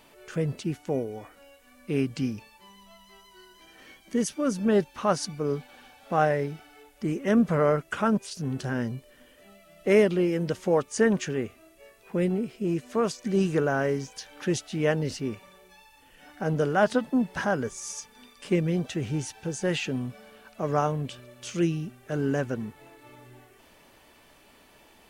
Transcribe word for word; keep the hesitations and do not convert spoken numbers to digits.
twenty-four A D. This was made possible by the Emperor Constantine early in the fourth century, when he first legalized Christianity, and the Lateran Palace came into his possession around three eleven.